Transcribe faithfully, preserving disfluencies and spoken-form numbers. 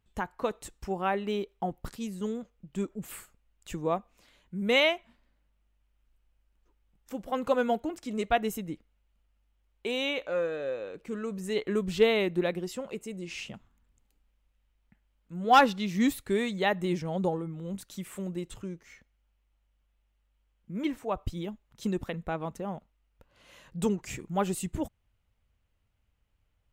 ta cote pour aller en prison de ouf, tu vois. Mais faut prendre quand même en compte qu'il n'est pas décédé. Et euh, que l'objet, l'objet de l'agression était des chiens. Moi, je dis juste qu'il y a des gens dans le monde qui font des trucs mille fois pires, qui ne prennent pas vingt et un ans. Donc, moi, je suis pour.